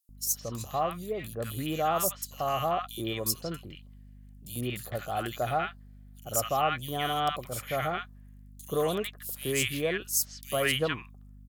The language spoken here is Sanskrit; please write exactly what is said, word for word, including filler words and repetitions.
सम्भाव्यगभीरावस्थाः एवं सन्ति। दीर्घकालिकः रसाज्ञानापकर्षः, क्रोनिक् फेशियल् स्पैजम्